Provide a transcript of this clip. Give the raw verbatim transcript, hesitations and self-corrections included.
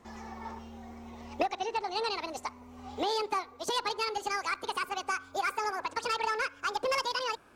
మీ యొక్క తెలివితేటలు నిజంగా నేను అభినందిస్తా. మీ అంత విషయ పరిజ్ఞానం తెలిసిన ఒక ఆర్థిక శాస్త్రవేత్త ఈ రాష్ట్రంలో ప్రతిపక్ష నాయకుడిగా ఉన్నా ఆయన చెప్పిందా చేయడానికి